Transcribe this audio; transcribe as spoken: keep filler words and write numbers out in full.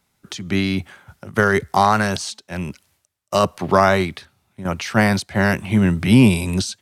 to be a very honest and upright, you know, transparent human beings,